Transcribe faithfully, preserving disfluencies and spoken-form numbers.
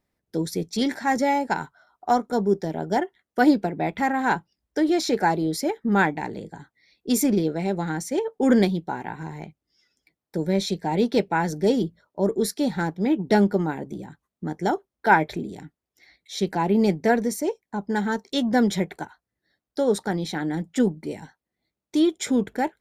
तो उसे चील खा जाएगा, और कबूतर अगर वहीं पर बैठा रहा तो यह शिकारी उसे मार डालेगा, इसीलिए वह वहां से उड़ नहीं पा रहा है। तो वह शिकारी के पास गई और उसके हाथ में डंक मार दिया, मतलब काट लिया। शिकारी ने दर्द से अपना हाथ एकदम झटका तो उसका निशाना चूक गया। तीर छूटकर